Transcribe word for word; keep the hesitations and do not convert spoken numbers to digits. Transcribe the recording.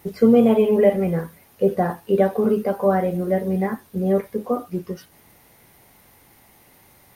entzumenaren ulermena eta irakurritakoaren ulermena neurtuko dituzte.